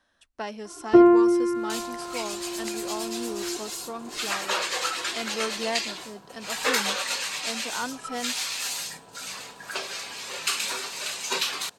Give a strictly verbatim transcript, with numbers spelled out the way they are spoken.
By his side was his mighty sword, and we all knew it for strong Clive, and were glad of it, and of him, and the unfenced